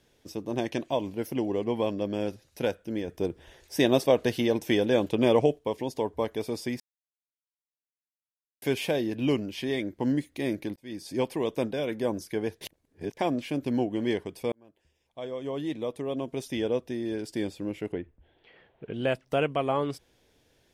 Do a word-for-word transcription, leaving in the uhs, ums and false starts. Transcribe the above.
Så den här kan aldrig förlora. Då vann den med trettio meter. Senast var det helt fel egentligen. När jag hoppade från startbacka så sist. För tjej lunchgäng på mycket enkelt vis. Jag tror att den där är ganska vettig. Kanske inte mogen V sjuttiofem. Men ja, jag, jag gillar hur den har presterat i Stenströmers regi. Lättare balans.